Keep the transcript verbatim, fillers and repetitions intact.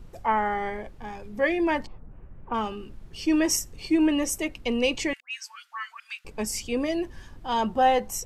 are uh, very much um, humus, humanistic in nature. These are what make us human, uh, but